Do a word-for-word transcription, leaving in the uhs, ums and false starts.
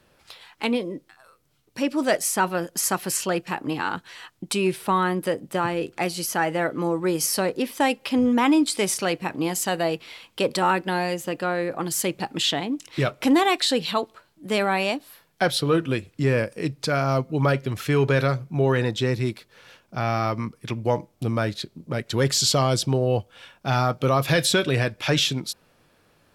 And in people that suffer suffer sleep apnea, do you find that they, as you say, they're at more risk? So if they can manage their sleep apnea, so they get diagnosed, they go on a C PAP machine, yep. can that actually help their A F? Absolutely, yeah. It uh, will make them feel better, more energetic. Um, it'll want them make, make to exercise more. Uh, but I've had certainly had patients